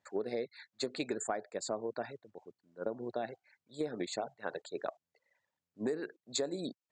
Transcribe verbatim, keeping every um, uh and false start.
कठोर है, जबकि ग्रेफाइट कैसा होता है तो बहुत नरम होता है। ये हमेशा ध्यान रखिएगा। निर्जलीय